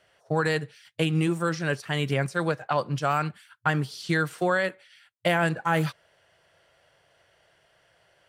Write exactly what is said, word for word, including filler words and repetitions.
recorded a new version of Tiny Dancer with Elton John. I'm here for it. And I